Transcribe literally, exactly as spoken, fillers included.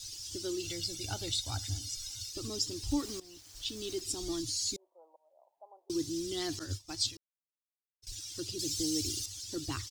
to the leaders of the other squadrons. But most importantly, she needed someone super loyal, someone who would never question her capability, her background.